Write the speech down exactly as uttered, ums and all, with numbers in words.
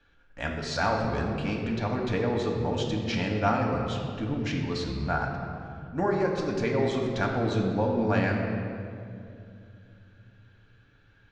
And the south wind came to tell her tales of most enchanted islands, to whom she listened not, nor yet to the tales of temples in lone land,